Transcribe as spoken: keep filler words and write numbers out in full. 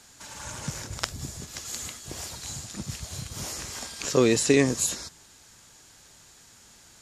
So you see, it's